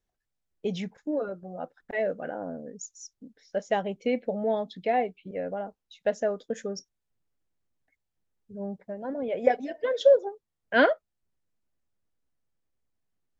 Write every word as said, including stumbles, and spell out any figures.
Et du coup, euh, bon, après, euh, voilà, euh, ça s'est arrêté pour moi en tout cas. Et puis euh, voilà, je suis passée à autre chose. Donc, euh, non, non, il y a, il y a- il y a plein de choses, hein. Hein.